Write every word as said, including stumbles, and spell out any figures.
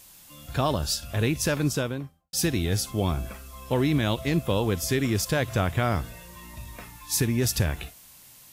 Call us at eight seven seven, Citius one or email info at citius tech dot com. Citius Tech.